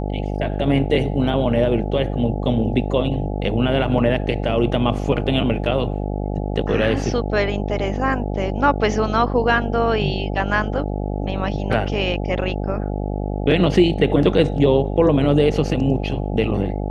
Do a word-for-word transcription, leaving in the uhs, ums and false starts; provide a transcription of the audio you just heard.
Exactamente, es una moneda virtual, es como, como un Bitcoin. Es una de las monedas que está ahorita más fuerte en el mercado, te podría Ah, decir. súper interesante. No, pues uno jugando y ganando, me imagino Claro. que, que rico. Bueno, sí, te cuento que yo por lo menos de eso sé mucho, de los del